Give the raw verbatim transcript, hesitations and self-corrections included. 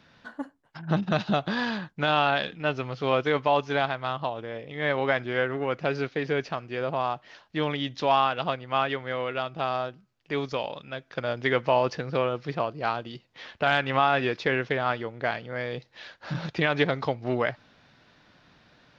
那那怎么说？这个包质量还蛮好的，因为我感觉如果他是飞车抢劫的话，用力一抓，然后你妈又没有让他溜走，那可能这个包承受了不小的压力。当然，你妈也确实非常勇敢，因为听上去很恐怖哎。